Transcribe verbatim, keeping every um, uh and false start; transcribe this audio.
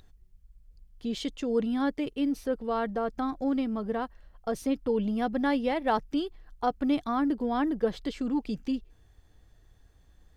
किश चोरियां ते हिंसक वारदातां होने मगरा असें टोल्लियां बनाइयै रातीं अपने आंढ गुआंढ गश्त शुरू कीती।